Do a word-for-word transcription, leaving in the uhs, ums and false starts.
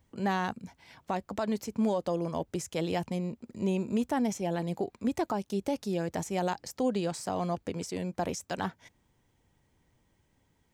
nämä vaikkapa nyt sit muotoilun opiskelijat, niin, niin mitä ne siellä, niin kuin, mitä kaikkia tekijöitä siellä studiossa on oppimisympäristönä?